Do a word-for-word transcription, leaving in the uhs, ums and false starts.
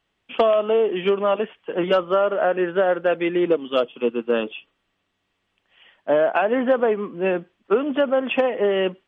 sualı jurnalist yazar Əlirzə Ərdəbili ilə müzakirə edəcəyik. Əlirzə bəy, öncə bəlkə